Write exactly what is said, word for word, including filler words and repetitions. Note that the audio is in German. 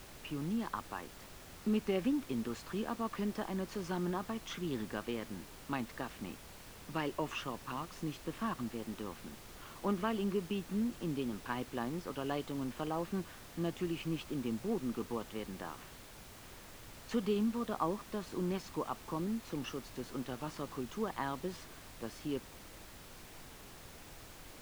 Pionierarbeit. Mit der Windindustrie aber könnte eine Zusammenarbeit schwieriger werden, meint Gaffney, weil Offshore-Parks nicht befahren werden dürfen. Und weil in Gebieten, in denen Pipelines oder Leitungen verlaufen, natürlich nicht in den Boden gebohrt werden darf. Zudem wurde auch das UNESCO-Abkommen zum Schutz des Unterwasserkulturerbes, das hier